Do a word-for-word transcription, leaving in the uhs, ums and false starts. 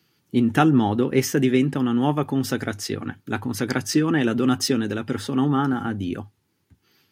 In tal modo essa diventa una nuova consacrazione. La consacrazione è la donazione della persona umana a Dio.